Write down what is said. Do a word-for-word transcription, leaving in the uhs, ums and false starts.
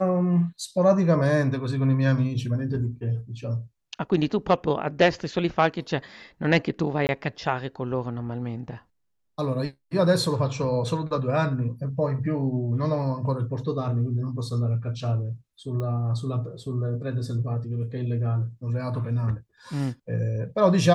Um, sporadicamente, così con i miei amici, ma niente di che, diciamo. Ah, quindi tu proprio addestri solo i falchi, cioè non è che tu vai a cacciare con loro normalmente. Allora, io adesso lo faccio solo da due anni e poi in più non ho ancora il porto d'armi, quindi non posso andare a cacciare sulla- sulla- sulle prede selvatiche perché è illegale, è un reato penale. Mm. Eh, però diciamo